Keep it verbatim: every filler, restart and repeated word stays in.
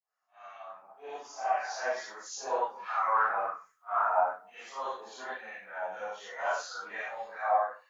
Um, business satisfaction is still the power of, uh, it's, really, it's written in uh, Node.js, so we have all the power